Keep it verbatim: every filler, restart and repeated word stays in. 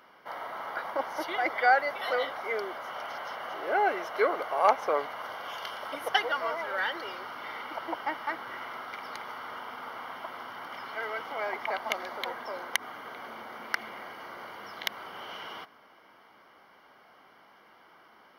Oh my god, it's so cute. Yeah, he's doing awesome. He's like almost running. Every once in a while he steps on his little toes.